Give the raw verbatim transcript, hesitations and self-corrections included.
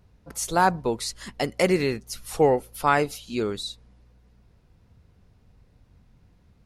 Slab Books and edited it for five years.